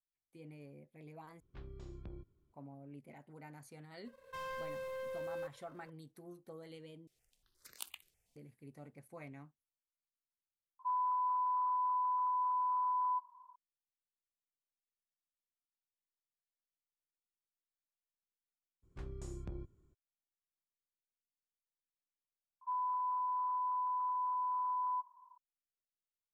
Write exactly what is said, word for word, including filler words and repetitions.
tiene relevancia como literatura nacional, bueno, toma mayor magnitud todo el evento del escritor que fue, ¿no?